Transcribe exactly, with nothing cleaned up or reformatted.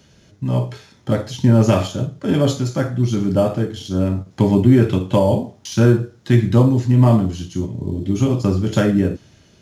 No, praktycznie na zawsze, ponieważ to jest tak duży wydatek, że powoduje to to, że tych domów nie mamy w życiu dużo, zazwyczaj jeden.